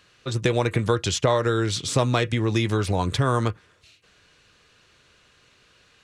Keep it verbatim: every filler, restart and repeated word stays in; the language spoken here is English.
that they want to convert to starters. Some might be relievers long term.